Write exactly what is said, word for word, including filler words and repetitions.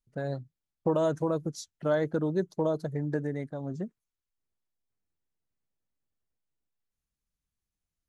है। थोड़ा थोड़ा कुछ ट्राई करोगे, थोड़ा सा हिंट देने का मुझे?